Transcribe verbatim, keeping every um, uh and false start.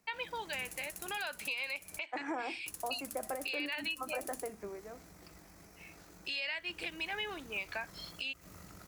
a mi juguete, tú no lo tienes. Ajá. O si te presto el mío, prestas el tuyo. Y era de que, mira mi muñeca. Y